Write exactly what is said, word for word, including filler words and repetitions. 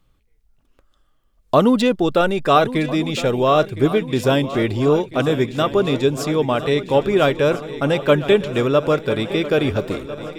અનુજે પોતાની કારકિર્દીની શરૂઆત વિવિધ ડિઝાઇન પેઢીઓ અને વિજ્ઞાપન એજન્સીઓ માટે કોપીરાઇટર અને કન્ટેન્ટ ડેવલપર તરીકે કરી હતી.